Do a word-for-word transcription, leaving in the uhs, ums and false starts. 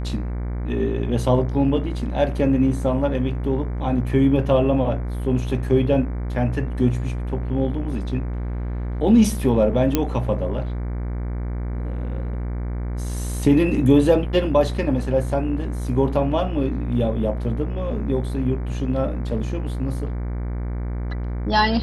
için e, ve sağlıklı olmadığı için erkenden insanlar emekli olup hani köyüme tarlama, sonuçta köyden kente göçmüş bir toplum olduğumuz için onu istiyorlar. Bence o kafadalar. Senin gözlemlerin başka ne? Mesela sen de sigortan var mı? Ya, yaptırdın mı? Yoksa yurt dışında çalışıyor musun? Nasıl? Yani